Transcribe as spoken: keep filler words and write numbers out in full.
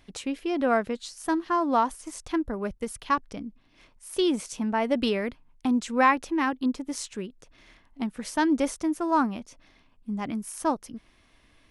Dmitri Fyodorovich somehow lost his temper with this captain, seized him by the beard, and dragged him out into the street, and for some distance along it, in that insulting